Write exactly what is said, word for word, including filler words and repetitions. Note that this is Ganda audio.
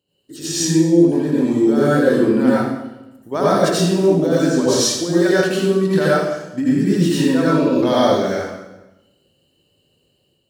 ekisinga obunene mu Uganda yonna kubanga kirina obugazi bwa sikweya kilomita bibiri kyenda mu nkaaga.